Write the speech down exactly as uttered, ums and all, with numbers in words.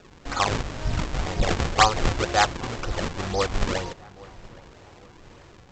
I'll, and then probably get back to him because I'm more than willing